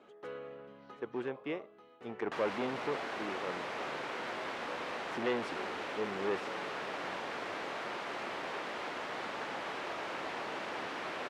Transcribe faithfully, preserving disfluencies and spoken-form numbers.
Se puso en pie, increpó al viento y dijo a mí: silencio, enmudece.